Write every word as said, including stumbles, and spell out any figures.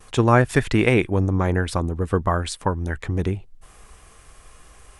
July fifty-eight when the miners on the river bars formed their committee.